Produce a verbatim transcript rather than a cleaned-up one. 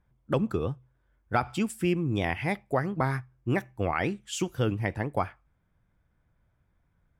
đóng cửa. Rạp chiếu phim, nhà hát, quán bar ngắt ngoải suốt hơn hai tháng qua.